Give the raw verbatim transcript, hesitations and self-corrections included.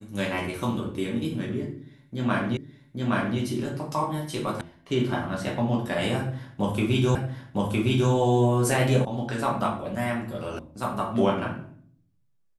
Người này thì không nổi tiếng, ít người biết, nhưng mà như nhưng mà như chị lướt top top nhá, chị có thể thi thoảng nó sẽ có một cái một cái video một cái video giai điệu có một cái giọng đọc của nam kiểu là giọng đọc buồn lắm.